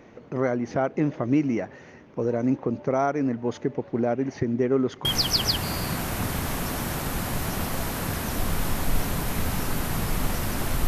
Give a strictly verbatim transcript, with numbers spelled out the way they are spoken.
realizar en familia. Podrán encontrar en el Bosque Popular el Sendero Los